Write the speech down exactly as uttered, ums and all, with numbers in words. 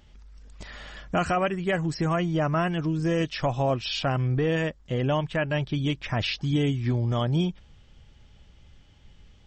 در خبر دیگر حوثی‌های یمن روز چهارشنبه اعلام کردند که یک کشتی یونانی